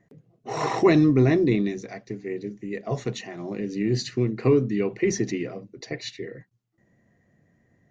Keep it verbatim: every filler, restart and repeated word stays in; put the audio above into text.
When blending is activated, the alpha channel is used to encode the opacity of the texture.